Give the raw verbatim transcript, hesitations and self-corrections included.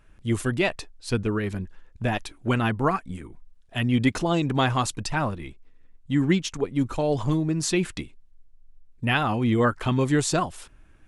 "You forget," said the raven, "that when I brought you, and you declined my hospitality, you reached what you call home in safety. Now you are come of yourself.